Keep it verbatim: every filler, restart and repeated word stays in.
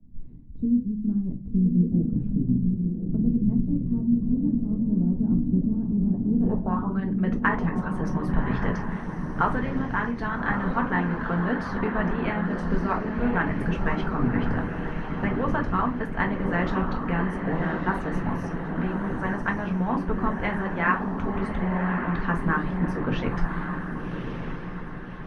Ju, diesmal T W O geschrieben. Unter dem Hashtag haben hunderttausende Leute auf Twitter über ihre Erfahrungen mit Alltagsrassismus berichtet. Außerdem hat Alican eine Hotline gegründet, über die er mit besorgten Bürgern ins Gespräch kommen möchte. Sein großer Traum ist eine Gesellschaft ganz ohne Rassismus. Wegen seines Engagements bekommt er seit Jahren Todesdrohungen und Hassnachrichten zugeschickt.